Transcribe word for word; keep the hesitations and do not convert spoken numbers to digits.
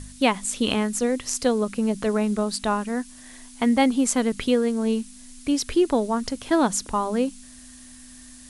"Yes," he answered, still looking at the Rainbow's Daughter. And then he said appealingly, "These people want to kill us, Polly."